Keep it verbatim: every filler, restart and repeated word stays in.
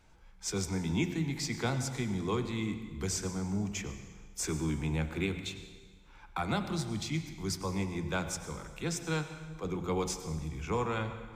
Со знаменитой мексиканской мелодией «Бесаме мучо» «Целуй меня крепче». Она прозвучит в исполнении датского оркестра под руководством дирижера